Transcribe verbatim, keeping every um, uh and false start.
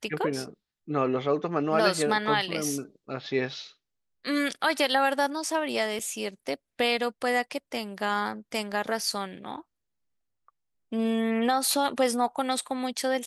¿Qué opinas? automáticos? No, los autos manuales Los ya manuales. consumen, así es. Mm, oye, la verdad no sabría decirte, pero pueda que tenga, tenga razón, ¿no? Mm, No so- pues no conozco mucho del